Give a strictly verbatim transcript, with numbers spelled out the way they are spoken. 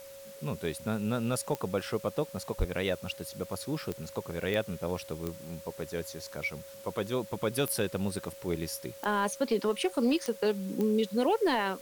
Ну, то есть на, на, насколько большой поток, насколько вероятно, что тебя послушают, насколько вероятно того, что вы попадете, скажем, попадет, попадется эта музыка в плейлисты? А, смотри, это вообще фан-микс, это международная